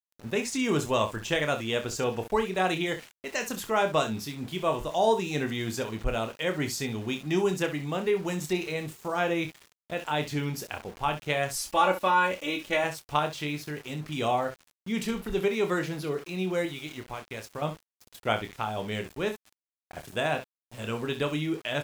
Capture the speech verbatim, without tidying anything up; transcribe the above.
And thanks to you as well for checking out the episode. Before you get out of here, hit that subscribe button so you can keep up with all the interviews that we put out every single week. New ones every Monday, Wednesday, and Friday at iTunes, Apple Podcasts, Spotify, Acast, Podchaser, N P R, YouTube for the video versions, or anywhere you get your podcast from. Subscribe to Kyle Meredith with. After that, head over to W F